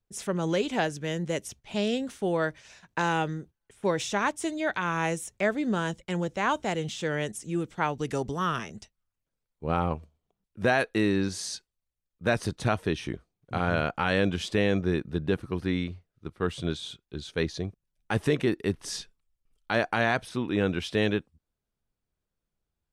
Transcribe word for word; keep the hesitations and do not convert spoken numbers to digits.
from a late husband that's paying for um, for shots in your eyes every month, and without that insurance, you would probably go blind. Wow, that is that's a tough issue. Mm-hmm. Uh, I understand the the difficulty the person is is facing. I think it, it's I, I absolutely understand it.